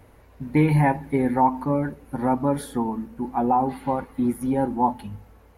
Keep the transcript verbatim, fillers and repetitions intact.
They have a rockered rubber sole to allow for easier walking.